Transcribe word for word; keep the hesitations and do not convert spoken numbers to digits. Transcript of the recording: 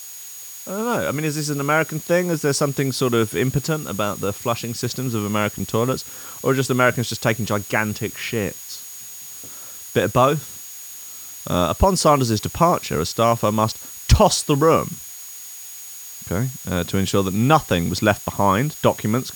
I don't know. I mean, is this an American thing? Is there something sort of impotent about the flushing systems of American toilets? Or just Americans just taking gigantic shits? Bit of both. Uh, upon Sanders' departure, a staffer must toss the room. Okay, uh, to ensure that nothing was left behind. Documents,